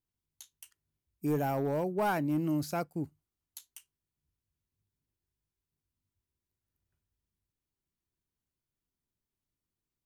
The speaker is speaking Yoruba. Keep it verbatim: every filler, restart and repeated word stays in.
Ìràwọ̀ wà nínú sákù.